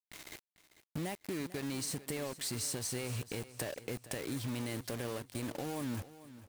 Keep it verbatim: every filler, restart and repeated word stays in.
näkyykö niissä teoksissa se, että, että ihminen todellakin on